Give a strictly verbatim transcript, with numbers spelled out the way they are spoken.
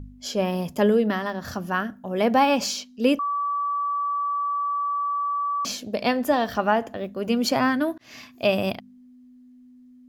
שתלוי מעל הרחבה עולה באש, להתאש באמצע רחבת הריקודים שלנו.